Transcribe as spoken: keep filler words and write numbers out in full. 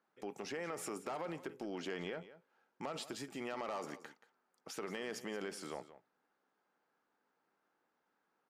по отношение на създаваните положения, Манчестър Сити няма разлика в сравнение с миналия сезон.